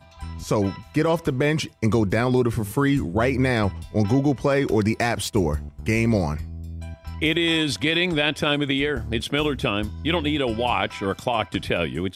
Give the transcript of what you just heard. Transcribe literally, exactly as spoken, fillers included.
So get off the bench and go download it for free right now on Google Play or the App Store. Game on. It is getting that time of the year. It's Miller time. You don't need a watch or a clock to tell you. It's